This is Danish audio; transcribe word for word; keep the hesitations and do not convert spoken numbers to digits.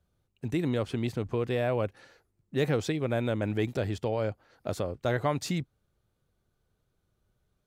en del af min optimisme på, det er jo, at jeg kan jo se, hvordan man vinkler historier. Altså, der kan komme ti